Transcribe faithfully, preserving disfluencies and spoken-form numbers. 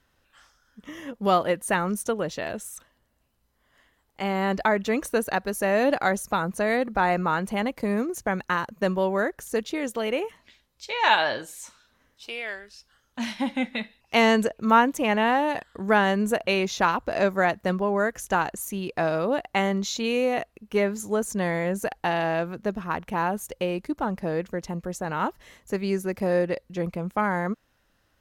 Well, it sounds delicious. And our drinks this episode are sponsored by Montana Coombs from at Thimbleworks. So cheers, lady. Cheers. Cheers. And Montana runs a shop over at thimbleworks dot co, and she gives listeners of the podcast a coupon code for ten percent off. So if you use the code DRINKANDFARM,